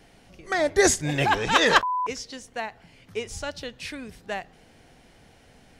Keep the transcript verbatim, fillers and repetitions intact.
Man, this nigga here. It's just that it's such a truth that